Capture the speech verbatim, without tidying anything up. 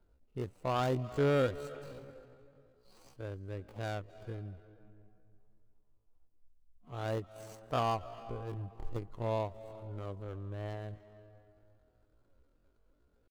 "If I durst," said the captain, "I'd stop and pick off another man."